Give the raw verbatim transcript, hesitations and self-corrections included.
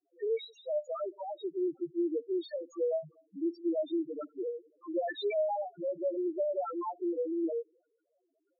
Shafai wasu da yake ji da ke shan kowa duk ya ji da ke. Ga shi ya da da riga da amma da ne.